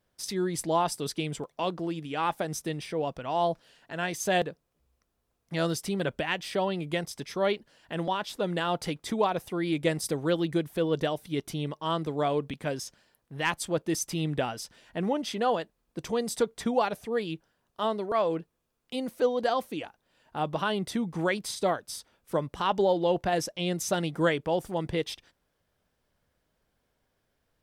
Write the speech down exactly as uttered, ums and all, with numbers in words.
series lost. Those games were ugly. The offense didn't show up at all. And I said, you know, this team had a bad showing against Detroit, and watch them now take two out of three against a really good Philadelphia team on the road, because that's what this team does. And wouldn't you know it, the Twins took two out of three on the road in Philadelphia, uh, behind two great starts from Pablo Lopez and Sonny Gray. Both of them pitched